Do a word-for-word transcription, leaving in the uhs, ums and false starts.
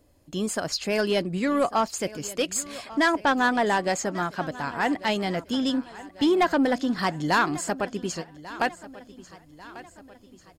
Din sa Australian Bureau of Statistics na ang pangangalaga sa mga kabataan ay nanatiling pinakamalaking hadlang sa partipis- part-